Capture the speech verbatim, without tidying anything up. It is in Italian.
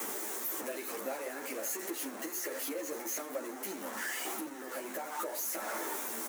Da ricordare anche la settecentesca chiesa di San Valentino, in località Cossa.